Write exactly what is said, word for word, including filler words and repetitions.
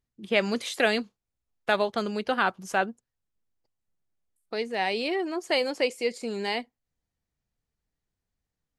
Que é muito estranho. Tá voltando muito rápido, sabe? Pois é, aí não sei, não sei se assim, né?